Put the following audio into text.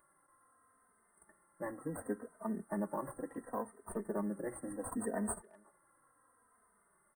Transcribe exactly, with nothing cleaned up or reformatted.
Wer ein Grundstück an einer Bahnstrecke kauft, sollte damit rechnen, dass diese einst